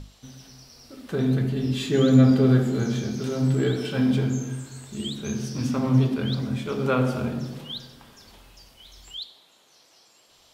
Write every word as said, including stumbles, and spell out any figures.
tej takiej siły natury, która się prezentuje wszędzie i to jest niesamowite, jak ona się odwraca.